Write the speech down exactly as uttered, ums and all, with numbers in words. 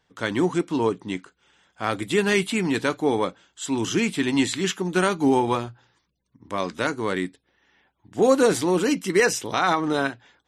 конюх и плотник. А где найти мне такого служителя не слишком дорогого? Балда говорит: буду служить тебе славно.